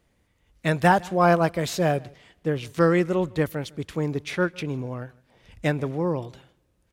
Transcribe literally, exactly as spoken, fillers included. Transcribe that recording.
And that's why, like I said, there's very little difference between the church anymore and the world.